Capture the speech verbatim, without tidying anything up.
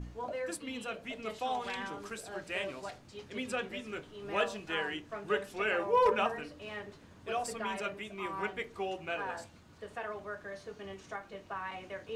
This means I've beaten the fallen angel, Christopher Daniels. It means I've beaten the legendary Ric Flair. Woo, nothing. It also means I've beaten the Olympic gold medalist. The federal workers who've been instructed by their